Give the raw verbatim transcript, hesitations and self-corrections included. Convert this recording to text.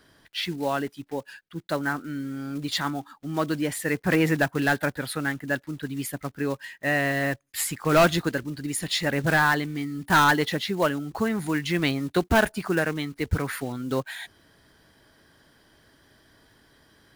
ci vuole tipo tutta una mhmm, diciamo, un modo di essere prese da quell'altra persona anche dal punto di vista proprio, ehm, psicologico, dal punto di vista cerebrale, mentale, cioè ci vuole un coinvolgimento particolarmente profondo.